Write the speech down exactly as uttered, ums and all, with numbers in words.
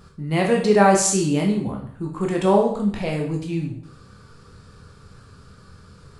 Never did I see anyone who could at all compare with you.